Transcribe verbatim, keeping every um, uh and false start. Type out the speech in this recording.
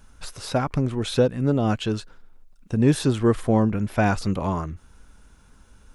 As the saplings were set in the notches, the nooses were formed and fastened on.